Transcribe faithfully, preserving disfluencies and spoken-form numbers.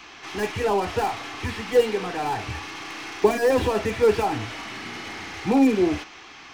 na kila wasaa tusijenge madaraja. Bwana Yesu asifiwe sana. Mungu